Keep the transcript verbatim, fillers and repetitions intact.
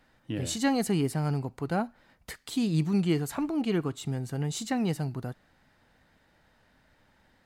예. 시장에서 예상하는 것보다 특히 이 분기에서 삼 분기를 거치면서는 시장 예상보다